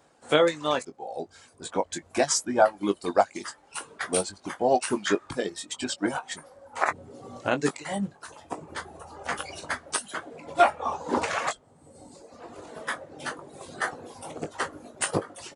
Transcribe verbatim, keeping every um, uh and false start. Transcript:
Very nice. The ball has got to guess the angle of the racket, whereas if the ball comes at pace, it's just reaction. And again.